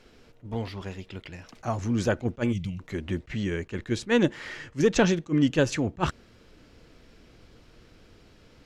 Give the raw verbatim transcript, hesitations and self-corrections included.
Bonjour Éric Leclerc. Alors vous nous accompagnez donc euh, depuis euh, quelques semaines. Vous êtes chargé de communication au parc